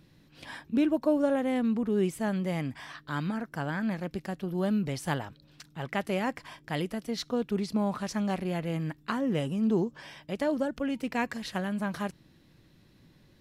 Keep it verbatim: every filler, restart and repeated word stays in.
Bilboko udalaren buru izan den hamarkadan errepikatu duen bezala. Alkateak kalitatezko turismo jasangarriaren alde egin du eta udal politikak zalantzan jartzen